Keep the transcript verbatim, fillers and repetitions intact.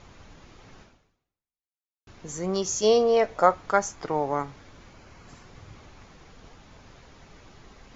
занесение как кострова